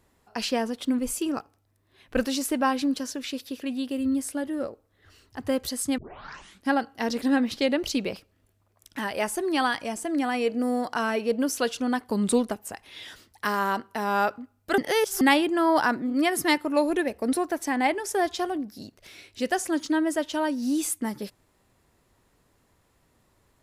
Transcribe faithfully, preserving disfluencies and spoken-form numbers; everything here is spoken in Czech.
až já začnu vysílat. Protože si vážím času všech těch lidí, kteří mě sledujou. A to je přesně... Hele, já řeknu vám ještě jeden příběh. Já jsem měla, já jsem měla jednu, jednu slečnu na konzultace. A... a najednou, a měli jsme jako dlouhodobě konzultace a najednou se začalo dít, že ta slečna mi začala jíst na těch